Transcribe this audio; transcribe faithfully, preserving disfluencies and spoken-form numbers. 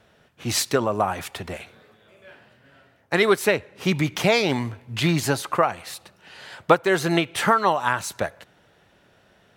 he's still alive today. And he would say, he became Jesus Christ. But there's an eternal aspect.